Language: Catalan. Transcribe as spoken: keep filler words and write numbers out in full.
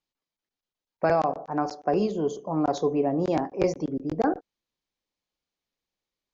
Però en els països on la sobirania és dividida.